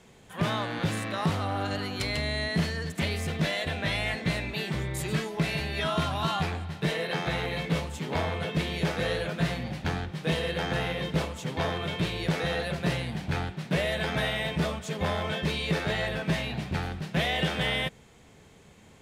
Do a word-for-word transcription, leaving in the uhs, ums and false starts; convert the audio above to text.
From the start, yes, takes a better man than me to win your heart. Better man, don't you wanna be a better man? Better man, don't you wanna be a better man? Better man, don't you wanna be a better man?